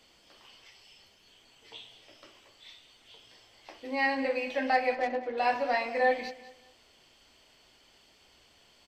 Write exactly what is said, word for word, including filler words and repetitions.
ഇത് ഞാൻ എൻ്റെ വീട്ടിലുണ്ടാക്കിയപ്പോൾ എൻ്റെ പിള്ളേർക്ക് ഭയങ്കരമായിട്ട് ഇഷ്ടം.